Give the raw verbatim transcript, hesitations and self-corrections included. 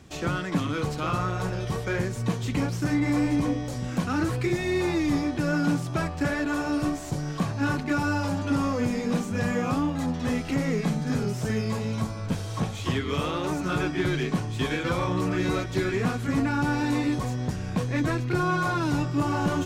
Shining on her tired face, she kept singing out of key. The spectators had got no ears, they only came to see. She was not a beauty, she did only what Judy every night in that club while